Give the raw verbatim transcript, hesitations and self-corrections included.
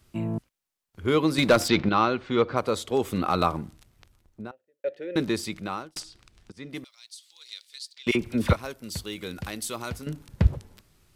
Hören Sie das Signal für Katastrophenalarm. Nach dem Ertönen des Signals sind die bereits vorher festgelegten Verhaltensregeln einzuhalten